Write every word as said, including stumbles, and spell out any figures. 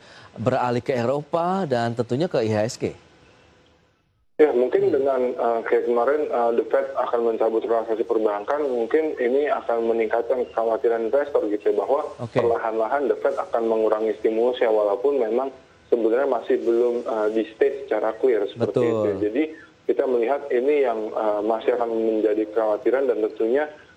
beralih ke Eropa dan tentunya ke I H S G? Ya, mungkin dengan uh, kayak kemarin uh, The Fed akan mencabut relaksasi perbankan, mungkin ini akan meningkatkan kekhawatiran investor gitu bahwa okay. perlahan-lahan The Fed akan mengurangi stimulus ya, walaupun memang sebenarnya masih belum uh, di state secara clear seperti Betul. itu. Jadi kita melihat ini yang uh, masih akan menjadi kekhawatiran dan tentunya